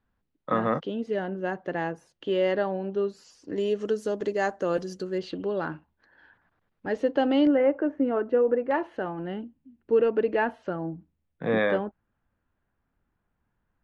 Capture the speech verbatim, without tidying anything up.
há Aham. quinze anos atrás, que era um dos livros obrigatórios do vestibular. Mas você também lê com, assim, ó, de obrigação, né? Por obrigação. É, Então,